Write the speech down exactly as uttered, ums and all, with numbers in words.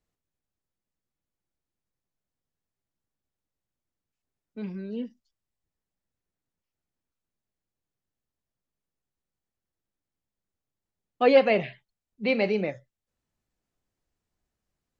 Ujú. Oye, a ver, dime, dime.